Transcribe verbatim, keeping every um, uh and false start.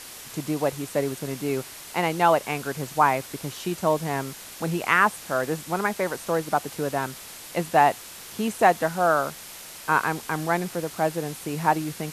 to do what he said he was going to do. And I know it angered his wife because she told him when he asked her, this is one of my favorite stories about the two of them, is that he said to her, uh, I'm, I'm running for the presidency. How do you think